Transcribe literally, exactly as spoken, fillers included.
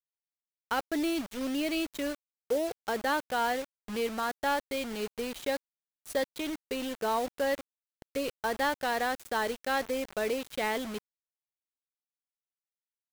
अपने जूनियरें च ओह् अदाकार, निर्माता ते निर्देशक सचिन पिलगाँवकर ते अदाकारा सारिका दे बड़े शैल मित्तर हे।